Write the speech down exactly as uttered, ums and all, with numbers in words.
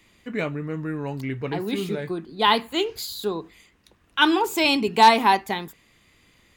Maybe I'm remembering wrongly, but I it wish feels you like could. Yeah, I think so. I'm not saying the guy had time.